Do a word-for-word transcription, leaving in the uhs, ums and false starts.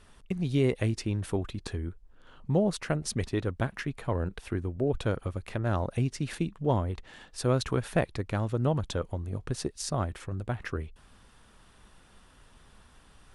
In the year eighteen forty-two, Morse transmitted a battery current through the water of a canal eighty feet wide so as to effect a galvanometer on the opposite side from the battery.